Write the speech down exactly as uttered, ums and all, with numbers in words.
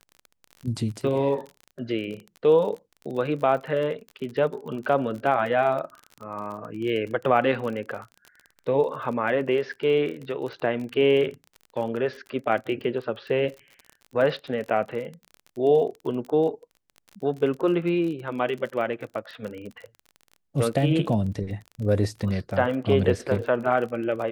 जी, जी। तो जी, तो वही बात है कि जब उनका मुद्दा आया अ, ये बँटवारे होने का, तो हमारे देश के जो उस टाइम के कांग्रेस की पार्टी के जो सबसे वरिष्ठ नेता थे, वो उनको वो बिल्कुल भी हमारे बँटवारे के पक्ष में नहीं थे। उस टाइम के क्योंकि कौन थे वरिष्ठ उस नेता टाइम के कांग्रेस जैसे के? सरदार वल्लभ भाई